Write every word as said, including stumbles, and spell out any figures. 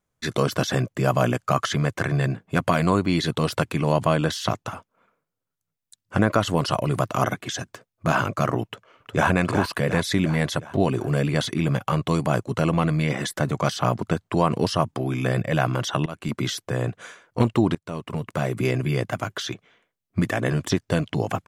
viisitoista senttiä vaille kaksimetrinen ja painoi viisitoista kiloa vaille sata. Hänen kasvonsa olivat arkiset, vähän karut, ja hänen ruskeiden silmiensä puoliunelias ilme antoi vaikutelman miehestä, joka saavutettuaan osapuilleen elämänsä lakipisteen on tuudittautunut päivien vietäväksi, mitä ne nyt sitten tuovatkaan.